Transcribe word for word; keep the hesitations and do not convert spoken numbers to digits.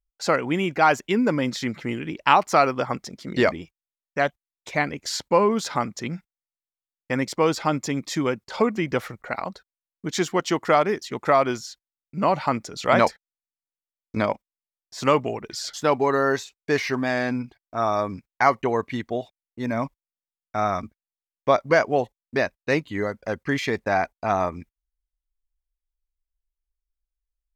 sorry, we need guys in the mainstream community, outside of the hunting community, yeah. that can expose hunting and expose hunting to a totally different crowd, which is what your crowd is. Your crowd is not hunters, right? No. No. Snowboarders. Snowboarders, fishermen, um, outdoor people, you know. Um, but, but, well, yeah, thank you. I, I appreciate that. Um,